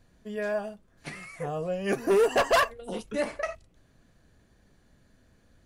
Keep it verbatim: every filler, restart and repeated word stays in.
Yeah. Hallelujah.